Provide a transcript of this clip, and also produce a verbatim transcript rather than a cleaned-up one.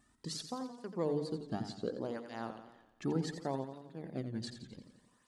Despite the rolls of dust that lay about, Joyce crawled under and rescued him.